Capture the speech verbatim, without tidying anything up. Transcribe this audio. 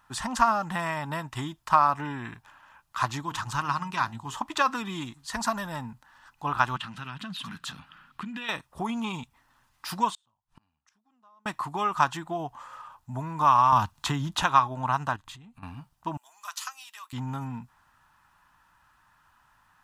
생산해낸 데이터를 가지고 장사를 하는 게 아니고 소비자들이 생산해낸 걸 가지고 장사를 하지 않습니까? 그렇죠. 근데 고인이 죽었어. 죽은 다음에 그걸 가지고 뭔가 제이 차 가공을 한달지 음. 또 뭔가 창의력 있는